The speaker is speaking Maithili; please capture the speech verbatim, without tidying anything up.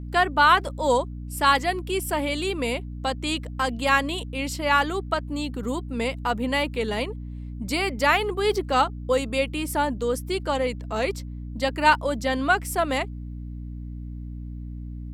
एकर बाद ओ 'साजन की सहेली' मे पतिक अज्ञानी ईर्ष्यालु पत्नीक रूपमे अभिनय कयलनि, जे जानिबुझि कऽ ओहि बेटीसँ दोस्ती करैत अछि जकरा ओ जन्मक समय